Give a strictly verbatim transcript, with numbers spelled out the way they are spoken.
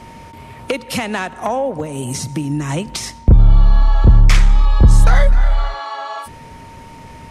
It cannot always be night.